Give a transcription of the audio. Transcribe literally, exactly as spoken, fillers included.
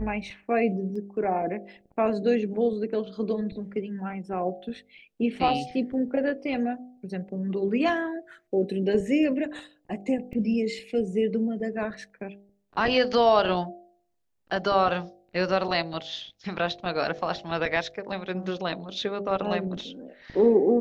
mais feio de decorar, fazes dois bolos daqueles redondos um bocadinho mais altos e fazes Sim. tipo um cada tema. Por exemplo, um do leão, outro da zebra. Até podias fazer de Madagascar. Ai, adoro! Adoro! Eu adoro lémures. Lembraste-me agora, falaste de Madagascar, lembra-me dos lémures. Eu adoro lémures. O, o